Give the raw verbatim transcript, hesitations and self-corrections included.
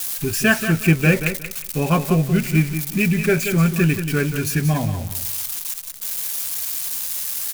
Le Cercle Québec aura pour but l'éducation intellectuelle de ses membres.